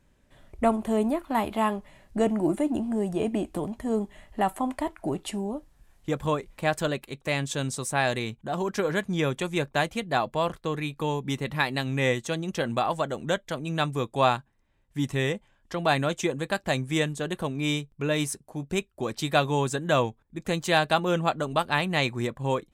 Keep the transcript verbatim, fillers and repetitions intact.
Đồng thời nhắc lại rằng gần gũi với những người dễ bị tổn thương là phong cách của Chúa. Hiệp hội Catholic Extension Society đã hỗ trợ rất nhiều cho việc tái thiết đảo Puerto Rico bị thiệt hại nặng nề cho những trận bão và động đất trong những năm vừa qua. Vì thế, trong bài nói chuyện với các thành viên do Đức Hồng Y Blaise Kupik của Chicago dẫn đầu, Đức Thánh Cha cảm ơn hoạt động bác ái này của Hiệp hội